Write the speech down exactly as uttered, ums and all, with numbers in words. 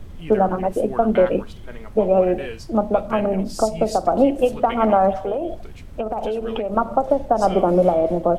तुलनामा चाहिँ एकदम धेरै धेरै मतलब हामी कस्तो छ भने एकजना नर्सले एउटा एज केयरमा पचास जना बिरामीलाई हेर्नुपर्छ